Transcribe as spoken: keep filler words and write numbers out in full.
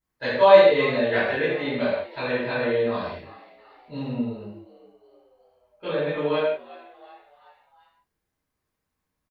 แต่ก้อยเองเนี่ยอยากจะได้ธีมแบบทะเลๆหน่อยอืมก็เลยไม่รู้ว่า